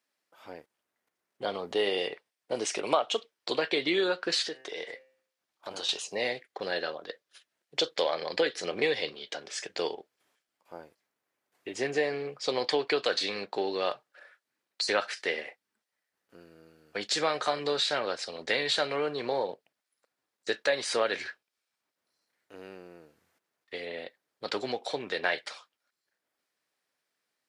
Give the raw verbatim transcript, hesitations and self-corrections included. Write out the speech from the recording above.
はい。なので、なんですけど、まあちょっとだけ留学してて、半はい。年ですね、この間まで。ちょっとあの、ドイツのミュンヘンにいたんですけど、はい。で全然その東京とは人口が違くて、うーん。一番感動したのがその電車乗るにも絶対に座れる。うーん。で、まあ、どこも混んでないと。